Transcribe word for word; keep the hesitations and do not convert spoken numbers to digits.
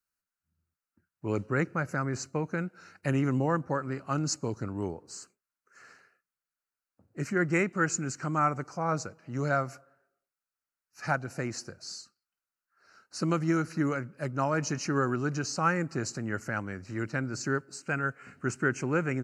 Will it break my family's spoken and, even more importantly, unspoken rules? If you're a gay person who's come out of the closet, you have had to face this. Some of you, if you acknowledge that you're a religious scientist in your family, that you attend the Center for Spiritual Living,